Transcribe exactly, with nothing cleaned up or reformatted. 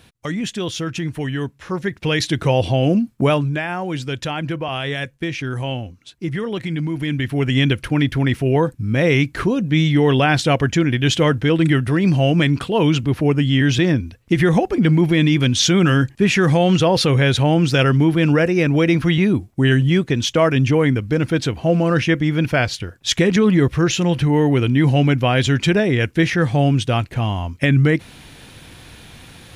Are you still searching for your perfect place to call home? Well, now is the time to buy at Fisher Homes. If you're looking to move in before the end of twenty twenty-four, May could be your last opportunity to start building your dream home and close before the year's end. If you're hoping to move in even sooner, Fisher Homes also has homes that are move-in ready and waiting for you, where you can start enjoying the benefits of homeownership even faster. Schedule your personal tour with a new home advisor today at fisher homes dot com and make